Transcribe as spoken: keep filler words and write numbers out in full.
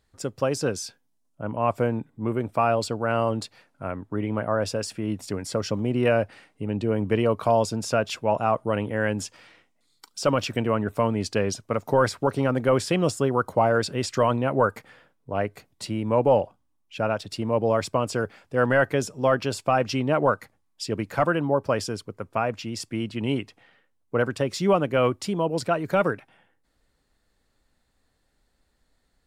Lots of places. I'm often moving files around, um, reading my R S S feeds, doing social media, even doing video calls and such while out running errands. So much you can do on your phone these days. But of course, working on the go seamlessly requires a strong network like T-Mobile. Shout out to T-Mobile, our sponsor. They're America's largest five G network, so you'll be covered in more places with the five G speed you need. Whatever takes you on the go, T-Mobile's got you covered.